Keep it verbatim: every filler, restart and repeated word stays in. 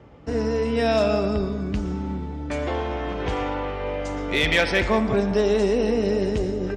Y me hace comprender